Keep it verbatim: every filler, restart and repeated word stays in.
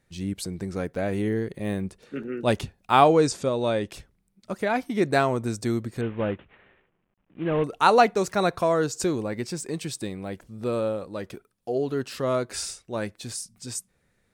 Jeeps and things like that here. And mm-hmm. like, I always felt like, okay, I can get down with this dude because like, you know, I like those kind of cars too. Like, it's just interesting. Like the, like older trucks, like just, just